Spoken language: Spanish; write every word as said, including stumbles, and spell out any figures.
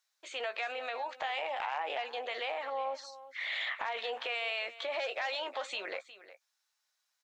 sino que a mí me gusta es, ay, alguien de lejos, alguien que, que alguien imposible.